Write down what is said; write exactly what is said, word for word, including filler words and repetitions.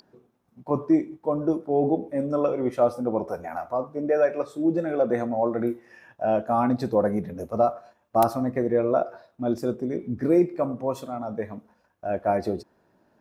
കൊത്തി കൊണ്ടുപോകും എന്നുള്ള ഒരു വിശ്വാസത്തിൻ്റെ പുറത്ത് തന്നെയാണ്. അപ്പോൾ അതിൻ്റേതായിട്ടുള്ള സൂചനകൾ അദ്ദേഹം ഓൾറെഡി കാണിച്ചു തുടങ്ങിയിട്ടുണ്ട്. ഇപ്പോൾ ദാ ബാഴ്സലോണയ്ക്കെതിരെയുള്ള മത്സരത്തിൽ ഗ്രേറ്റ് കമ്പോഷറാണ് അദ്ദേഹം കാഴ്ചവെച്ചത്.